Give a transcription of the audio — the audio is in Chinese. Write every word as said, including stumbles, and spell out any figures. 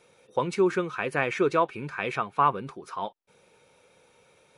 黄秋生还在社交平台上发文吐槽。